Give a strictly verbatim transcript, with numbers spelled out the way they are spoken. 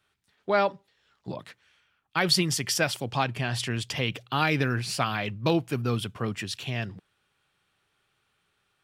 Well, look, I've seen successful podcasters take either side. Both of those approaches can